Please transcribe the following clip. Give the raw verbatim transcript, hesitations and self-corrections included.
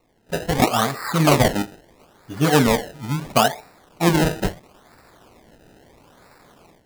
quatre-vingt-un chemin d'Arrêt, zéro neuf, huit cents, Audressein.